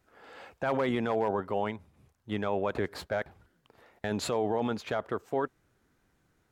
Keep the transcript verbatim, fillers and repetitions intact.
That way you know where we're going. You know what to expect. And so Romans chapter four